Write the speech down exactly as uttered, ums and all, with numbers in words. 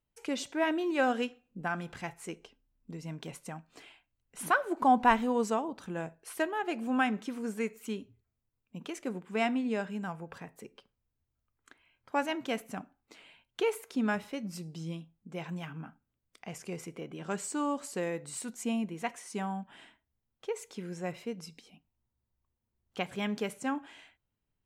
que je peux améliorer dans mes pratiques? Deuxième question. Sans vous comparer aux autres, là, seulement avec vous-même, qui vous étiez. Mais qu'est-ce que vous pouvez améliorer dans vos pratiques? Troisième question. Qu'est-ce qui m'a fait du bien dernièrement? Est-ce que c'était des ressources, du soutien, des actions? Qu'est-ce qui vous a fait du bien? Quatrième question.